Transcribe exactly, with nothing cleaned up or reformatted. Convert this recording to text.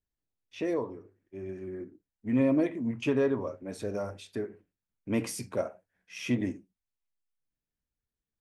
Şey oluyor. e, Güney Amerika ülkeleri var. Mesela işte Meksika, Şili,